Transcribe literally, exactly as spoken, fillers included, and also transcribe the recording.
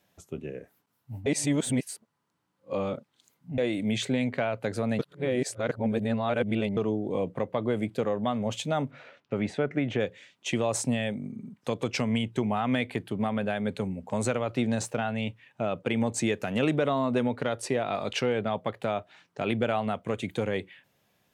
to deje. Acius Smith aj myšlienka tzv. ktorú propaguje Viktor Orbán. Môžete nám to vysvetliť, že či vlastne toto, čo my tu máme, keď tu máme, dajme tomu, konzervatívne strany, pri moci je tá neliberálna demokracia a čo je naopak tá, tá liberálna, proti ktorej